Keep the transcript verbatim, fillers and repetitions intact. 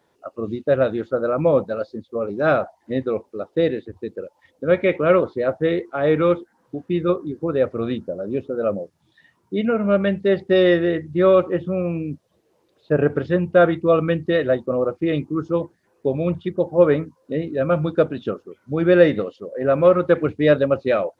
Afrodita es la diosa del amor, de la sensualidad, ¿eh? de los placeres, etcétera. Pero que, claro, se hace a Eros, Cúpido, hijo de Afrodita, la diosa del amor. Y normalmente este dios es un, se representa habitualmente en la iconografía incluso como un chico joven, ¿eh? y además muy caprichoso, muy veleidoso. El amor no te puedes fiar demasiado.